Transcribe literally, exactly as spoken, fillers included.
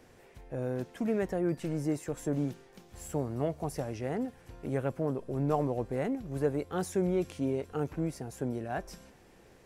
Euh, tous les matériaux utilisés sur ce lit sont non cancérigènes, et ils répondent aux normes européennes. Vous avez un sommier qui est inclus, c'est un sommier latte.